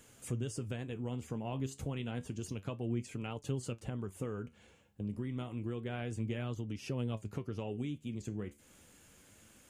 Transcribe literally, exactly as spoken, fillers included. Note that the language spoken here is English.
for this event. It runs from August twenty-ninth, so just in a couple weeks from now, till September third. And the Green Mountain Grill guys and gals will be showing off the cookers all week, eating some great